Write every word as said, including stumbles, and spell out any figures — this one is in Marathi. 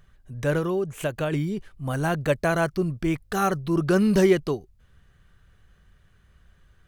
दररोज सकाळी मला गटारातून बेकार दुर्गंध येतो.